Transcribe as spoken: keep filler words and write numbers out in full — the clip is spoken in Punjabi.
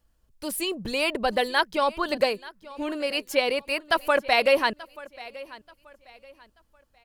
ਤੁਸੀਂ ਬਲੇਡ ਬਦਲਣਾ ਕਿਉਂ ਭੁੱਲ ਗਏ? ਹੁਣ ਮੇਰੇ ਚਿਹਰੇ 'ਤੇ ਧੱਫ਼ੜ ਪੈ ਗਏ ਹਨ!